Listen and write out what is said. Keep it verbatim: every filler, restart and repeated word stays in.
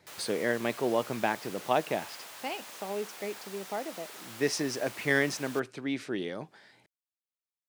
So Erin Michael, welcome back to the podcast. Thanks. Always great to be a part of it. This is appearance number three for you.